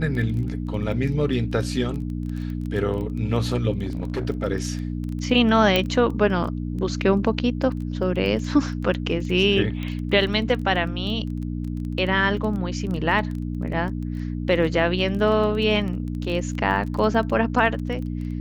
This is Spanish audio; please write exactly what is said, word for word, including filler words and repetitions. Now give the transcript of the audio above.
en el, con la misma orientación, pero no son lo mismo. ¿Qué te parece? Sí, no, de hecho, bueno, busqué un poquito sobre eso, porque sí, sí, realmente para mí era algo muy similar, ¿verdad? Pero ya viendo bien qué es cada cosa por aparte,